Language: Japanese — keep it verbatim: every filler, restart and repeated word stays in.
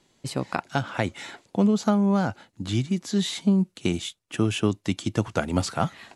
でしょうか。あ、はい。近藤さんは自律神経失調症って聞いたことありますか？